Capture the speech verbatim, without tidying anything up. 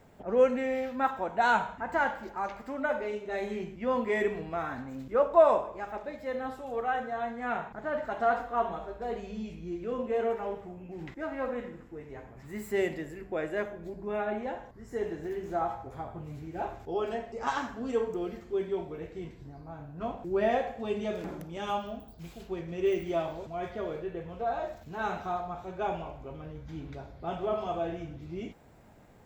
Rondi makoda atati akutuna gaingai yongeri mumani yoko yakapeche na sura nyanya atati katatu kama kagali hili yongero na utunguru yo yo bintu kweli hapa zisente zilikuwa za kugudwalia zisente ziliza kuhakunihira one ah bwire udoli twendi ogole kintu nyamani no we twendi ya myamo nikukwemereri yaho mwacha wedede monda nanka makagama kugamanijinga bantu bamwe abalindiri